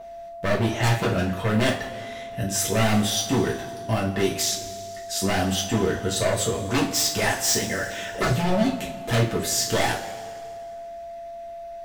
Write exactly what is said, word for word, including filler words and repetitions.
Bobby Hafford on cornet, and Slam Stewart on bass. Slam Stewart was also a great scat singer, a unique type of scat